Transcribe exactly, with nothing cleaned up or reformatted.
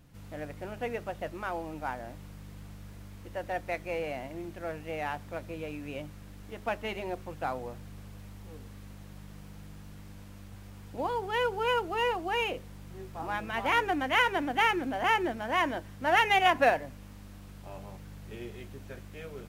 Que no s'havia passat mal encara. Aquesta trapa que hi ha, un tros d'ascla que hi havia. I després eren a portar-ho. Ué, ué, ué, ué, ué! Madame, madame, madame, madame, madame, madame era per. I què cerqueu?